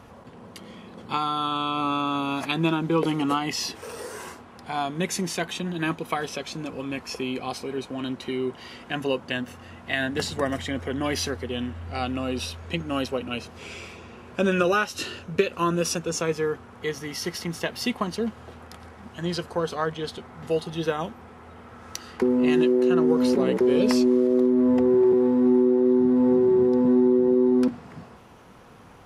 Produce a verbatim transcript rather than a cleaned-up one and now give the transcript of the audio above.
Uh, and then I'm building a nice uh, mixing section, an amplifier section that will mix the oscillators one and two, envelope depth, and this is where I'm actually going to put a noise circuit in, uh, noise, pink noise, white noise. And then the last bit on this synthesizer is the sixteen step sequencer, and these of course are just voltages out, and it kind of works like this.